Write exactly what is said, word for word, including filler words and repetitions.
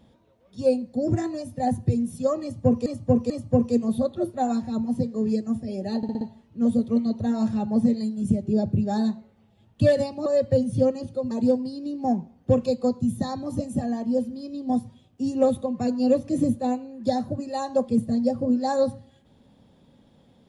quien cubra nuestras pensiones, porque, porque, porque nosotros trabajamos en gobierno federal, nosotros no trabajamos en la iniciativa privada. Queremos de pensiones con salario mínimo, porque cotizamos en salarios mínimos y los compañeros que se están ya jubilando, que están ya jubilados,